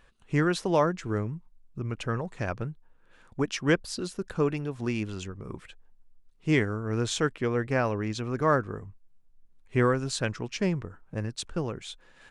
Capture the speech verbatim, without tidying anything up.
Here is the large room, the maternal cabin, which rips as the coating of leaves is removed. Here are the circular galleries of the guardroom. Here are the central chamber and its pillars,